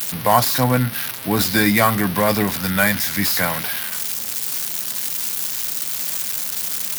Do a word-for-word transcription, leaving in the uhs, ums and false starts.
Boscawen was the younger brother of the ninth Viscount.